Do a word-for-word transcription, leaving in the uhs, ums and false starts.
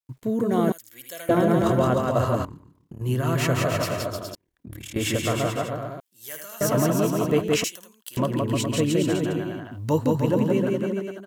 सम्पूर्णात् वितरणाभावात् निराशः विशेषतः यदा समयमपेक्षितं किमपि निश्चयेन बहु विलम्बेन